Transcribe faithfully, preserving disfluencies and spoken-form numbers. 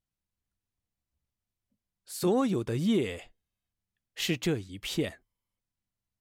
所有的夜是这一片。